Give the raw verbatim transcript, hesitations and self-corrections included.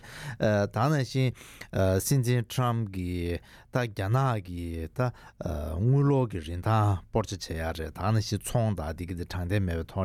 다나신 신진 트럼기 다 야나기 다 우로기 린다 포르체야르 다나시 총다 디기 장대메